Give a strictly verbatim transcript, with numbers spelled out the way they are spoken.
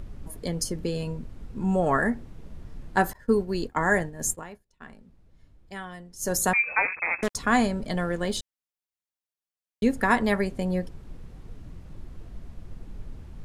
into being more of who we are in this lifetime. And so some time in a relationship, you've gotten everything you